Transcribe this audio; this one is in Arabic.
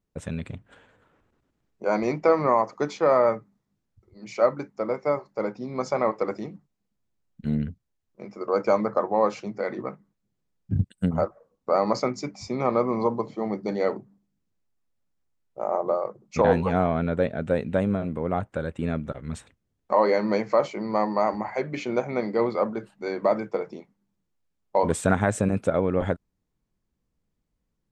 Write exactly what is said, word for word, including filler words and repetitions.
سن كام؟ يعني انت ما اعتقدش، مش قبل التلاتة وتلاتين مثلا او تلاتين. امم. انت دلوقتي عندك اربعة وعشرين تقريبا. أمم. حلو. فمثلا ست سنين هنقدر نظبط فيهم الدنيا قوي، على ان شاء الله. يعني اه انا داي... داي... دايما بقول على التلاتين ابدا مثلا. اه يعني ما ينفعش، ما ما ما احبش ان احنا نتجوز قبل الت- بعد ال تلاتين بس خالص. انا حاسس ان انت اول واحد